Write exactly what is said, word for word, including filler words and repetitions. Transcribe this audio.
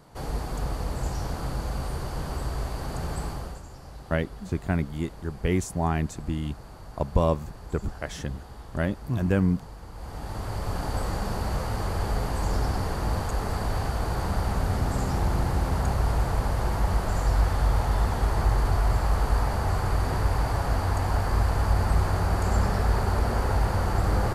right? To kind of get your baseline to be above depression, right? Mm-hmm. And then